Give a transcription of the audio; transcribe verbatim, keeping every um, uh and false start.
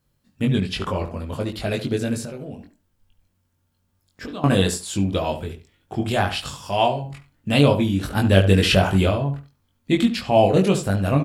نمیدونه چه کار کنه، میخواد یک کلکی بزنه سر اون. چو دانست سودابه کو گشت خوار، نیاویخت اندر دل شهریار. یکی چاره جست اندر آن